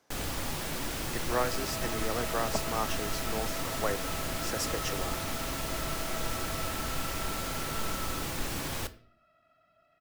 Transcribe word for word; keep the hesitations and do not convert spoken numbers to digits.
It rises in the yellowgrass marshes north of Weyburn, Saskatchewan.